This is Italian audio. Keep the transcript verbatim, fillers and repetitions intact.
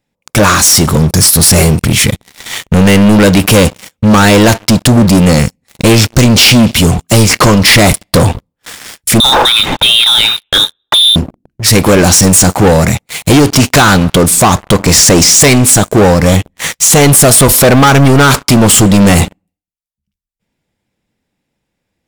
classico, un testo semplice, non è nulla di che, ma è l'attitudine, è il principio, è il concetto. Sei quella senza cuore, e io ti canto il fatto che sei senza cuore, senza soffermarmi un attimo su di me.